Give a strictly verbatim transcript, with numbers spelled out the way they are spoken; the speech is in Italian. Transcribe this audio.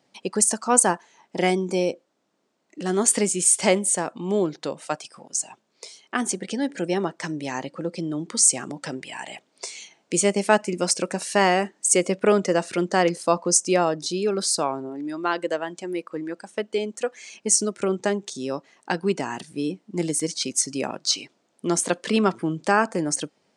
e questa cosa rende la nostra esistenza molto faticosa, anzi perché noi proviamo a cambiare quello che non possiamo cambiare. Vi siete fatti il vostro caffè? Siete pronti ad affrontare il focus di oggi? Io lo sono, il mio mug davanti a me con il mio caffè dentro e sono pronta anch'io a guidarvi nell'esercizio di oggi. Nostra prima puntata, il nostro